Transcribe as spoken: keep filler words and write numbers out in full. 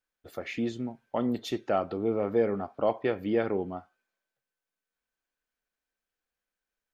Dal fascismo ogni città doveva avere una propria via Roma.